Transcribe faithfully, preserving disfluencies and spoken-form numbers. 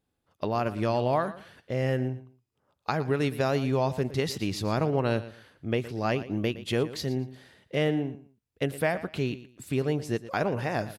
A lot of y'all are, and I really value authenticity, so I don't want to make light and make jokes and and and fabricate feelings that I don't have.